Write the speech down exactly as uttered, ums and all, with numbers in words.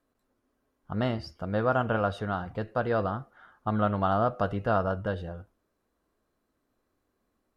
A més, també varen relacionar aquest període amb l'anomenada Petita Edat de Gel.